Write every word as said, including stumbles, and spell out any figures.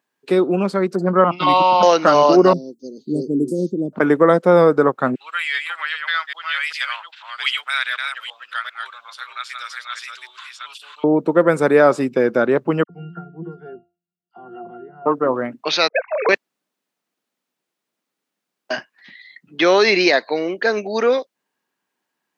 que uno se ha visto siempre las películas de los canguros, no, no, las películas, las películas estas de, de los canguros, y veía como ellos pegan puño y dicen, no, uy, yo me daría puño con un canguro, no sé, una situación así, tú, tú, ¿tú qué pensarías así? ¿Te, te harías puño con un canguro? ¿Te agarrarías a golpe o qué? O sea, pues, yo diría, con un canguro,